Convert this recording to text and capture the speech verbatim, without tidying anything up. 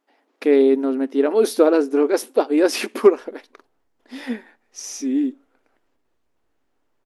que nos metiéramos todas las drogas habidas y por haber. Sí,